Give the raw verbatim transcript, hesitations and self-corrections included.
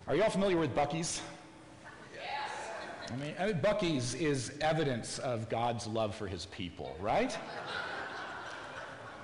Are you all familiar with Buc-ee's? Yes. I mean, I mean, Buc-ee's is evidence of God's love for his people, right?